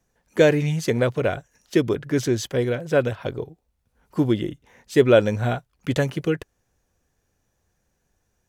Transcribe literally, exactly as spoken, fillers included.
गारिनि जेंनाफोरा जोबोद गोसो सिफायग्रा जानो हागौ, गुबैयै जेब्ला नोंहा बिथांखिफोर